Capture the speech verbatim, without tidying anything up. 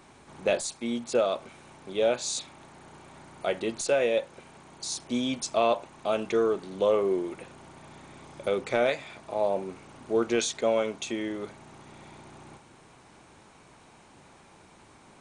that speeds up. Yes, I did say it. Speeds up under load. Okay, um, we're just going to